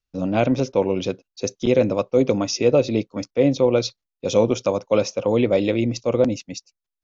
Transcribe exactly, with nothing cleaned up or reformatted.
Need on äärmiselt olulised, sest kiirendavad toidumassi edasiliikumist peensooles ja soodustavad kolesterooli väljaviimist organismist.